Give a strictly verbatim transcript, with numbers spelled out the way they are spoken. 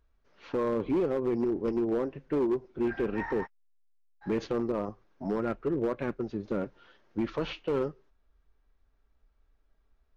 So here when you when you wanted to create a report based on the MODAP tool, what happens is that we first uh,